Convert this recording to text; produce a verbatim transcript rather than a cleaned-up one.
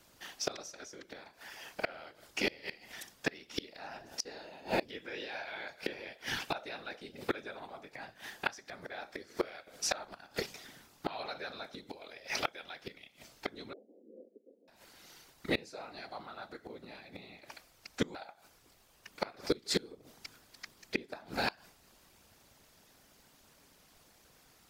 selesai sudah. Oke, tricky aja gitu ya. Oke, latihan lagi, belajar matematika asik dan kreatif bersama Apik. Mau latihan lagi boleh, latihan lagi nih penjumlahan. Misalnya paman Apik punya ini dua per tujuh ditambah